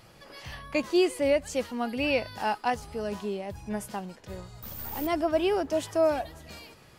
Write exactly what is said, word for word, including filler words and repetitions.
Какие советы тебе помогли а, от Пелагеи, от наставника твоего? Она говорила то, что